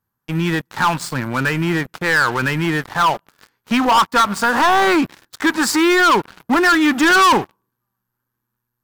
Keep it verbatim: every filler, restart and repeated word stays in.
they needed counseling, when they needed care, when they needed help. He walked up and said, hey, it's good to see you. When are you due?